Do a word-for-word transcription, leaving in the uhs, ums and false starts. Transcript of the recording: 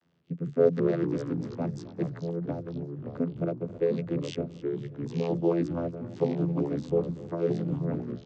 He preferred the long-distance fights if cornered by them. He could put up a fairly good shot. Small boys might fold him with a sort of frozen horror.